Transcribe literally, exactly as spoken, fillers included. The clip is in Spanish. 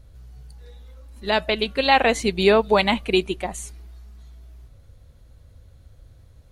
La película recibió buenas críticas.